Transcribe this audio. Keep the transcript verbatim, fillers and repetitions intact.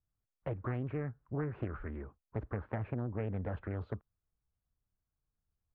At Grainger, we're here for you with professional-grade industrial support.